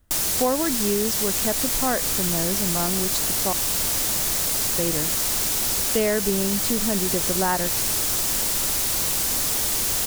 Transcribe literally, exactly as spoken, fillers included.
Forward views were kept apart from those among which the fall later, there being two hundred of the latter.